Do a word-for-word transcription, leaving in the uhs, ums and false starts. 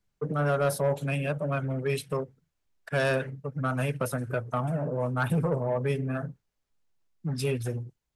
उतना ज्यादा शौक नहीं है, तो मैं मूवीज तो खैर उतना नहीं पसंद करता हूँ, और ना ही वो हॉबी में। जी जी।